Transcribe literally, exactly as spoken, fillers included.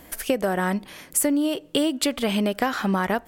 के दौरान सुनिए एकजुट रहने का हमारा